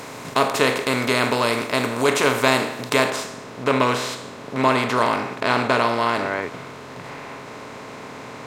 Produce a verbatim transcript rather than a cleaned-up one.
uptick in gambling and which event gets the most money drawn on BetOnline. All right.